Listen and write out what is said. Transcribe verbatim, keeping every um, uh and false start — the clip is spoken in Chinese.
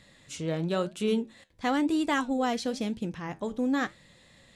主持人佑君，台湾第一大户外休闲品牌欧都娜